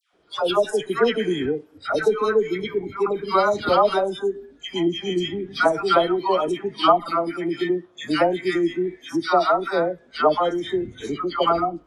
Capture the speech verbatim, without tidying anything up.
Security दी है। अध्यक्ष ने दिल्ली के मुख्यमंत्री द्वारा शराब लाइसेंस की नीति नीति लाइसेंस डायरी को अधिकृत मार्ग प्रदान करने के लिए डिजाइन की गई थी, जिसका अंत है व्यापारियों से रिश्वत कमाना।